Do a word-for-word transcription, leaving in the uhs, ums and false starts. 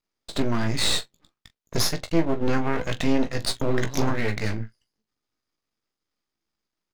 demise, the city would never attain its old glory again.